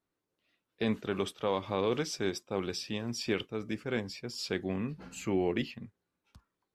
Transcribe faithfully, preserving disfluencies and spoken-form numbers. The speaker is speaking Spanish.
Entre los trabajadores se establecían ciertas diferencias según su origen.